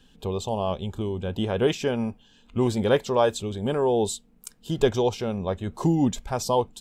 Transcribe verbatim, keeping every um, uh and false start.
So the sauna include uh, dehydration, losing electrolytes, losing minerals, heat exhaustion, like you could pass out